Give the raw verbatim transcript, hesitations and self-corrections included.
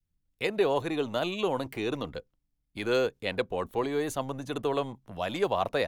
എന്റെ ഓഹരികൾ നല്ലോണം കേറുന്നുണ്ട്! ഇത് എന്റെ പോട്ട്ഫോളിയോയെ സംബന്ധിച്ചിടത്തോളം വലിയ വാർത്തയാ.